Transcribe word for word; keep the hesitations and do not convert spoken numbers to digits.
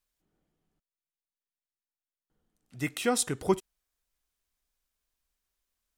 Des kiosques pro